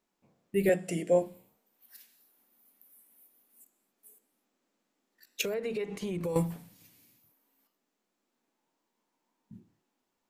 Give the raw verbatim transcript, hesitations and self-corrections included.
Di che tipo? Cioè di che tipo?